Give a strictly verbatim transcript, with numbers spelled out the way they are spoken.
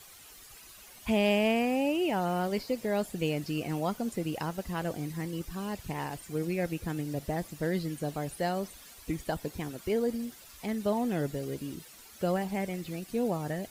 Hey y'all, it's your girl Savangie, and welcome to the Avocado and Honey podcast, where we are becoming the best versions of ourselves through self-accountability and vulnerability. Go ahead and drink your water